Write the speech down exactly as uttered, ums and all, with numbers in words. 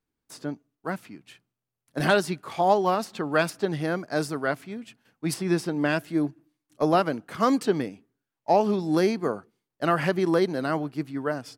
constant refuge. And how does he call us to rest in him as the refuge? We see this in Matthew eleven. Come to me, all who labor and are heavy laden, and I will give you rest.